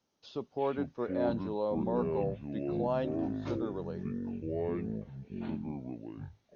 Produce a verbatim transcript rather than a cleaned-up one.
Supported for Angela Merkel declined considerably.